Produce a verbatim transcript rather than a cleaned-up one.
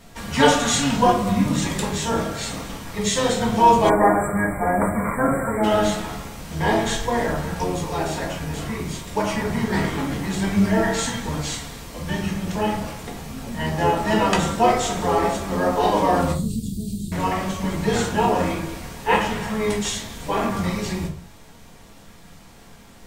just to see what use it would serve. It says imposed by private perfectly honest, magic square composed the last section of this piece. What you're hearing is the numeric sequence of Benjamin Franklin. And uh, then I was quite surprised for all of our audience when this melody actually creates quite an amazing